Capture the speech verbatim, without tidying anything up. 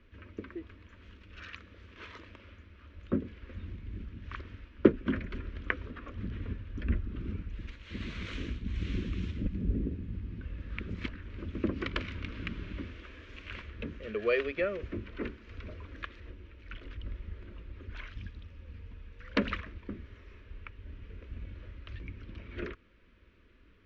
Sí. And away we go.